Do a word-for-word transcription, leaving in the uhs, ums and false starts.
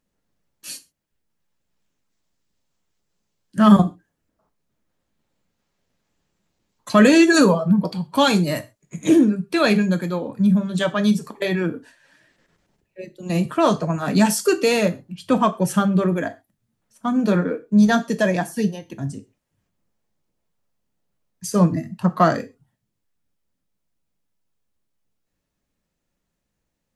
あ、カレールーはなんか高いね。売ってはいるんだけど、日本のジャパニーズカレールー。えっとね、いくらだったかな、安くていち箱さんドルぐらい。さんドルになってたら安いねって感じ。そうね、高い。